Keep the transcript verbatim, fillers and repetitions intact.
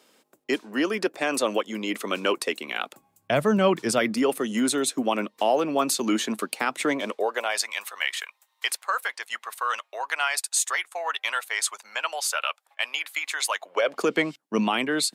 It really depends on what you need from a note-taking app. Evernote is ideal for users who want an all-in-one solution for capturing and organizing information. It's perfect if you prefer an organized, straightforward interface with minimal setup and need features like web clipping, reminders,